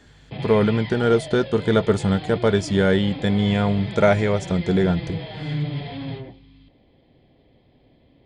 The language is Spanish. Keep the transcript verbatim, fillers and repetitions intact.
Probablemente no era usted porque la persona que aparecía ahí tenía un traje bastante elegante.